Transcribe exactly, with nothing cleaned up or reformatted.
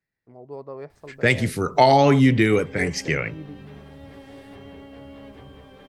الموضوع ده ويحصل. Thank you for all you do at Thanksgiving.